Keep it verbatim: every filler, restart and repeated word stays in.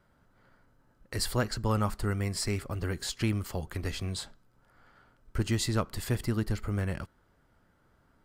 is flexible enough to remain safe under extreme fault conditions, produces up to fifty litres per minute,